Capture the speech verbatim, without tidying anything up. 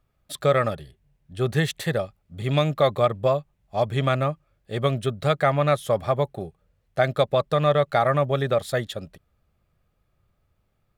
ସ୍କରଣରେ ଯୁଧିଷ୍ଠିର ଭୀମଙ୍କ ଗର୍ବ, ଅଭିମାନ ଏବଂ ଯୁଦ୍ଧକାମନା ସ୍ୱଭାବକୁ ତାଙ୍କ ପତନର କାରଣ ବୋଲି ଦର୍ଶାଇଛନ୍ତି ।